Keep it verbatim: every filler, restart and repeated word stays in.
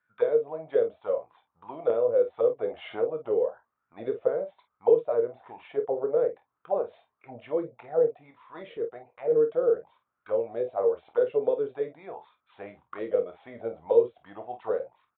Dazzling gemstones. Blue Nile has something she'll adore. Need it fast? Most items can ship overnight. Plus, enjoy guaranteed free shipping and returns. Don't miss our special Mother's Day deals. Save big on the season's most beautiful trends.